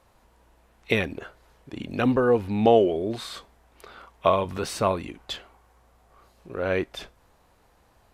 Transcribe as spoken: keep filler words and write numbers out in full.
N, the number of moles of the solute, right?